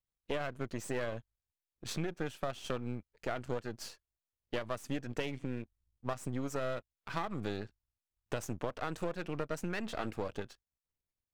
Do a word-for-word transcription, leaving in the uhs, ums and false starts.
er hat wirklich sehr schnippisch fast schon geantwortet, ja, was wir denn denken, was ein User haben will. Dass ein Bot antwortet oder dass ein Mensch antwortet.